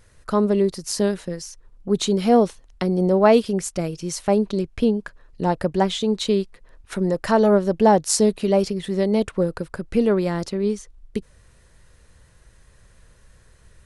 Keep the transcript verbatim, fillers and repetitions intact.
convoluted surface, which in health and in the waking state is faintly pink, like a blushing cheek, from the color of the blood circulating through the network of capillary arteries,